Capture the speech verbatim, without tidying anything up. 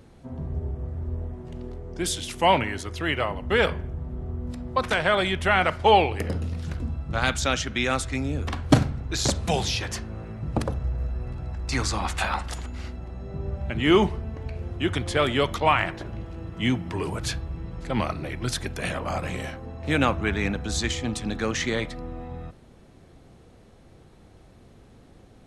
This is phony as a three dollar bill. What the hell are you trying to pull here? Perhaps I should be asking you. This is bullshit. Deal's off, pal. And you? You can tell your client. You blew it. Come on, Nate, let's get the hell out of here. You're not really in a position to negotiate.